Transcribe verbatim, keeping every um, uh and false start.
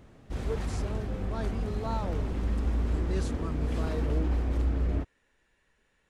Would sound mighty loud in this mummified oak.